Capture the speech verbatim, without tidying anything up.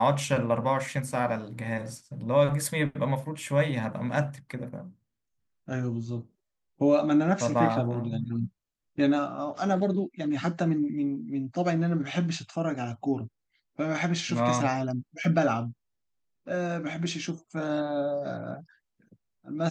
اقعدش ال اربعة وعشرين ساعة على الجهاز، اللي هو جسمي يبقى مفروض شوية هبقى مقتب كده، فاهم؟ ايوه بالظبط. هو ما انا نفس الفكره برضه طبعا. يعني. يعني انا برضو يعني حتى من من من طبعي ان انا ما بحبش اتفرج على الكوره. فما بحبش اشوف كاس اه. العالم، بحب العب. أه ما بحبش اشوف أه